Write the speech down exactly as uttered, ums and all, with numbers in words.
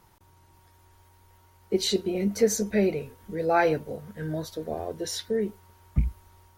It should be anticipating, reliable, and most of all, discreet.